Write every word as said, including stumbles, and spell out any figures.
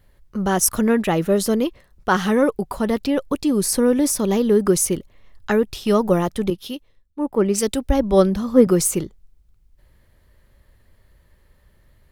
বাছখনৰ ড্ৰাইভাৰজনে পাহাৰৰ ওখ দাঁতিৰ অতি ওচৰলৈ চলাই লৈ গৈছিল আৰু থিয় গৰাটো দেখি মোৰ কলিজাটো প্ৰায় বন্ধ হৈ গৈছিল